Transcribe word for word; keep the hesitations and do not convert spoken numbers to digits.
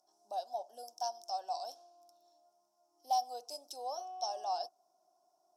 bởi một lương tâm tội lỗi. Là người tin Chúa, tội lỗi